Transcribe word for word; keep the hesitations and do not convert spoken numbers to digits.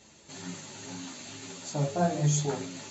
Сорта межслой.